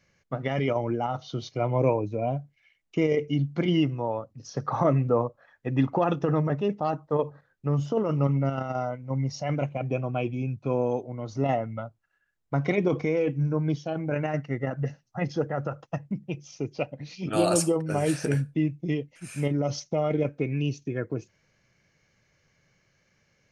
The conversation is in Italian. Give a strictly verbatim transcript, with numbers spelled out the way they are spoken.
magari ho un lapsus clamoroso, eh, che il primo, il secondo ed il quarto nome che hai fatto non solo non, eh, non mi sembra che abbiano mai vinto uno slam, ma credo che non mi sembra neanche che abbia mai giocato a tennis, cioè io No, non li ho ascolta. mai sentiti nella storia tennistica questi